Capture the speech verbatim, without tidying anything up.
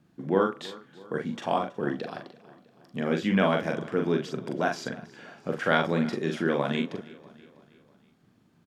worked, where he taught, where he died. You know, as you know, I've had the privilege, the blessing of traveling to Israel on eight